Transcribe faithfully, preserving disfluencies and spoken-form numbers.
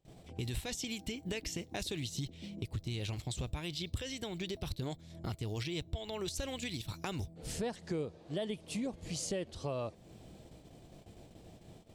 et de facilité d'accès à celui-ci. Écoutez Jean-François Parigi, président du département, interrogé pendant le Salon du Livre à Meaux. Faire que la lecture puisse être